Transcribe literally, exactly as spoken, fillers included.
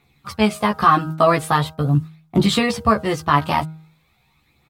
Talkspace.com forward slash boom. And to show your support for this podcast,